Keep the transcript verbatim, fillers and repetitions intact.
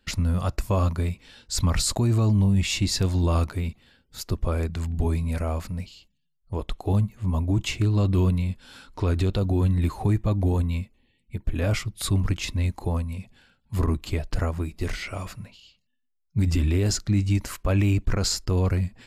отвагой, с морской волнующейся влагой вступает в бой неравный. Вот конь в могучие ладони кладет огонь лихой погони, и пляшут сумрачные кони в руке травы державной. Где лес глядит в полей просторы,